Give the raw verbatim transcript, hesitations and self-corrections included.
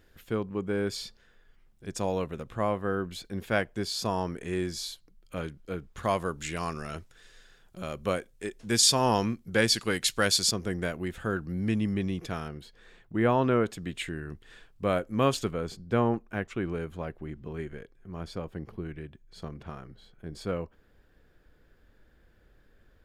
filled with this. It's all over the Proverbs. In fact, this psalm is a, a proverb genre. Uh, but it, this psalm basically expresses something that we've heard many, many times. We all know it to be true, but most of us don't actually live like we believe it, myself included sometimes. And so